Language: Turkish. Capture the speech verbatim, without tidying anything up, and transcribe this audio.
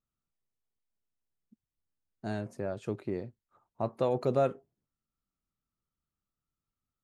Evet ya, çok iyi. Hatta o kadar